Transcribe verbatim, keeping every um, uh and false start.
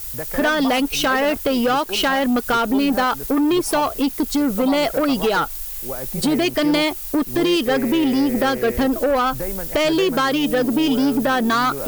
खरा लैंकशायर ते यॉर्कशायर मुकाबले दा उन्नीस सौ इक च विलय होई गया, जिदे कन्नै उत्तरी रग्बी लीग दा गठन होआ। पहली बारी रग्बी लीग दा नां